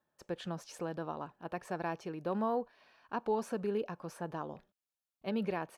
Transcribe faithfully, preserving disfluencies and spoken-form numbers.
Bezpečnosť sledovala a tak sa vrátili domov a pôsobili ako sa dalo. Emigrácia